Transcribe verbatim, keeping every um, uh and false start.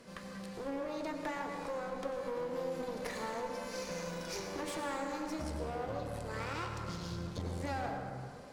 We read about global warming because Marshall Islands is really flat. The